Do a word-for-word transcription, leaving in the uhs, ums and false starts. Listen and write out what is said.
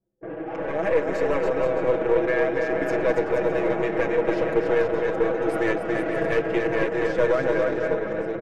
A helyet is az abszolút hogy reális, és egy picit látszott volna még a méteren jogosan, hogy sajátokat húzni egy-két helyet, és nagyon-nagyon